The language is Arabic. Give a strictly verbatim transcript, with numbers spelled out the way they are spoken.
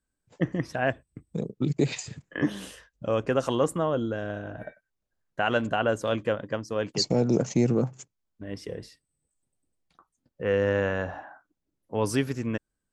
مش عارف. هو كده خلصنا ولا؟ تعالى تعالى سؤال، كم كم سؤال كده. السؤال الأخير بقى. ماشي يا باشا. آه... وظيفة النبي